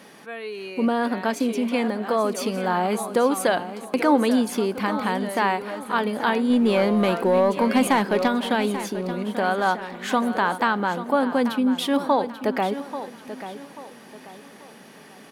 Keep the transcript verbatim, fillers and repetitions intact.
我们很高兴今天能够请来 Stosur 跟我们一起谈谈在二零二一年美国公开赛和张帅一起赢得了双打大满贯冠军之后的改